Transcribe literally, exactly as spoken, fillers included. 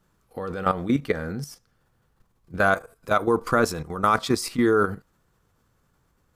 or then on weekends, that that we're present. We're not just here